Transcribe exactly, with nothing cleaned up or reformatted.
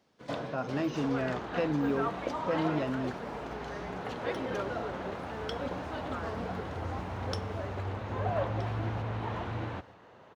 Par l'ingénieur Camillo Camigliani.